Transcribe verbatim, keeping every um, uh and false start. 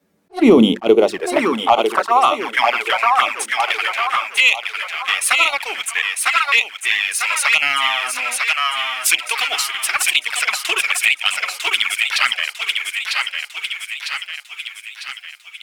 るように歩くらしいですね。歩く方は、魚が好物で、魚が好物で、その魚の魚釣りとかもする。魚釣りっていうか、魚取るんですね。取りに向けにちゃうみたいな、取りに向けにちゃうみたいな、取りに向けにちゃうみたいな、取りに向けにちゃうみたいな。